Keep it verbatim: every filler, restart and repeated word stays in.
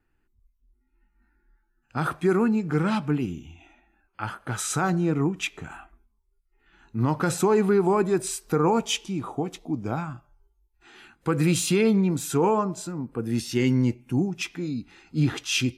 Ах, перо не грабли, ах, коса не ручка, но косой выводит строчки хоть куда. Под весенним солнцем, под весенней тучкой их читать